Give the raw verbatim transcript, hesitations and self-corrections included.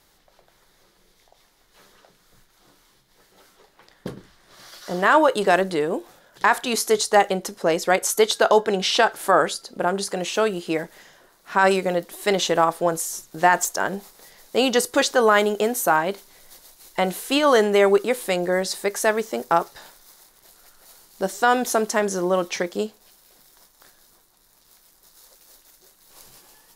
And now what you got to do, after you stitch that into place, right, stitch the opening shut first, but I'm just going to show you here how you're going to finish it off once that's done. Then you just push the lining inside and feel in there with your fingers, fix everything up. The thumb sometimes is a little tricky.